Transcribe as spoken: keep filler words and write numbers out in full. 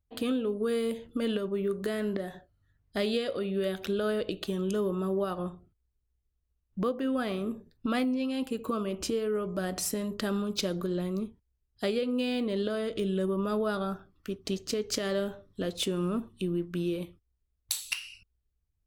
I kin luwer me lobo Uganda aye oywek loyo I kin lobo ma woko. Bobi Wine ma nyinge kikome tye Robert Sentamu Kyagulanyi aye ng'ere ni loyo I lobo ma woko pi ticce calo lacungo I wi biye.